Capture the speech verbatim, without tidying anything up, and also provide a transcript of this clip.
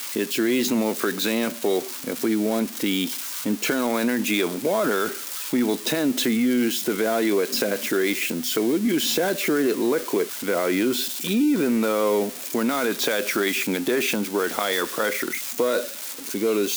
it's reasonable, for example, if we want the internal energy of water, we will tend to use the value at saturation. So we'll use saturated liquid values, even though we're not at saturation conditions, we're at higher pressures. But if we go to the